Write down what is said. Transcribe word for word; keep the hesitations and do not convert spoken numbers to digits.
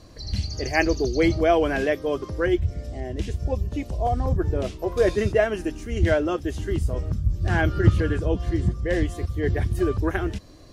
It handled the weight well when I let go of the brake, and it just pulled the Jeep on over. The hopefully I didn't damage the tree here. I love this tree, so nah, I'm pretty sure this oak tree is very secure down to the ground.